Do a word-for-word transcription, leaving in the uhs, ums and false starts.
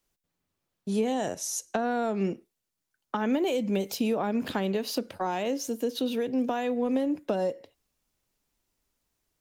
Yes. Um, I'm gonna admit to you, I'm kind of surprised that this was written by a woman, but